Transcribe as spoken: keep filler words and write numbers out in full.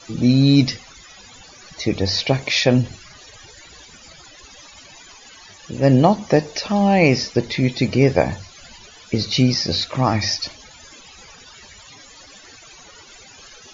lead to destruction. The knot that ties the two together is Jesus Christ.